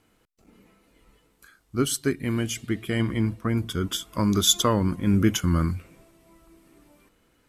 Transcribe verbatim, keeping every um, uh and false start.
Thus the image became imprinted on the stone in bitumen.